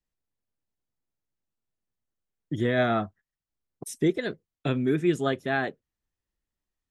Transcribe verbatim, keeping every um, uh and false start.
Yeah. Speaking of, of movies like that,